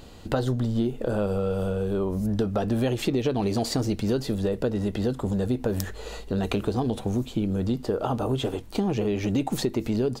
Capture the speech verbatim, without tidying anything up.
pas oublier euh, de, bah, de vérifier déjà dans les anciens épisodes si vous n'avez pas des épisodes que vous n'avez pas vus. Il y en a quelques-uns d'entre vous qui me dites « Ah bah oui, j'avais, tiens, je découvre cet épisode,